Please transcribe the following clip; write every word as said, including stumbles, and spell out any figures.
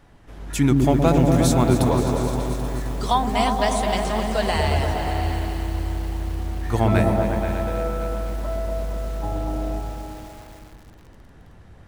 Tu ne prends pas non plus soin de toi. Grand-mère va se mettre en colère. Grand-mère.